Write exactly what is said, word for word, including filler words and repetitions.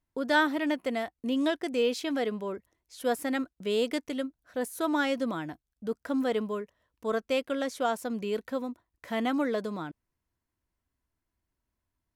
ഉദാഹരണത്തിന്, നിങ്ങൾക്ക് ദേഷ്യം വരുമ്പോൾ ശ്വസനം വേഗത്തിലും ഹ്രസ്വമായതുമാണ്, ദുഃഖം വരുമ്പോൾ പുറത്തേക്കുള്ള ശ്വാസം ദീർഘവും ഘനമുള്ളതുമാണ്.